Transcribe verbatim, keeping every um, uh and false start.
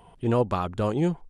You know Bob, don't you?